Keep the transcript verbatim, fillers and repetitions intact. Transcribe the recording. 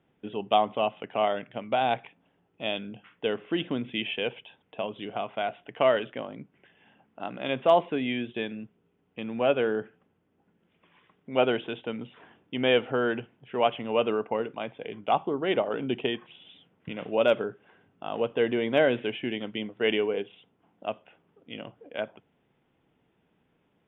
will bounce off the car and come back, and their frequency shift tells you how fast the car is going. Um, and it's also used in in weather weather systems. You may have heard, if you're watching a weather report, it might say Doppler radar indicates, you know, whatever. Uh, what they're doing there is they're shooting a beam of radio waves up, you know, at the